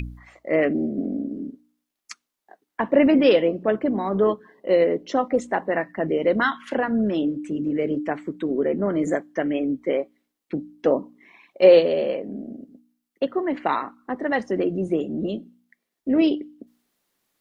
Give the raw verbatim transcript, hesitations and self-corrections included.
ehm, a prevedere in qualche modo eh, ciò che sta per accadere, ma frammenti di verità future, non esattamente tutto. E, e come fa? Attraverso dei disegni. Lui